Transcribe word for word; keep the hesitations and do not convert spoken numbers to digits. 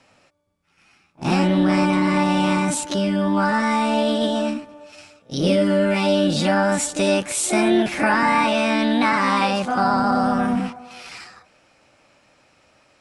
And when I ask you why, you raise your sticks and cry, and I fall.